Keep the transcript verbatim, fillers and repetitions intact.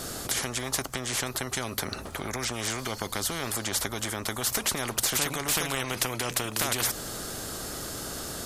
W tysiąc dziewięćset pięćdziesiątym piątym. Tu różnie źródła pokazują dwudziestego dziewiątego stycznia lub trzeciego lutego. Przyjmujemy tę datę dwudziestego